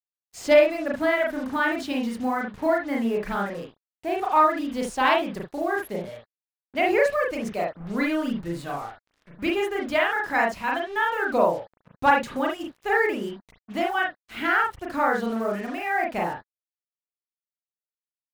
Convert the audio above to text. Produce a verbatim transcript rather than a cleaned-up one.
Saving the planet from climate change is more important than the economy. They've already decided to forfeit it. Now, here's where things get really bizarre. Because the Democrats have another goal. By twenty thirty, they want half the cars on the road in America.